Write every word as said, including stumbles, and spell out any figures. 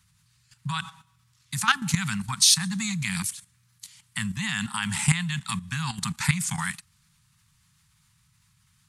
But if I'm given what's said to be a gift, and then I'm handed a bill to pay for it,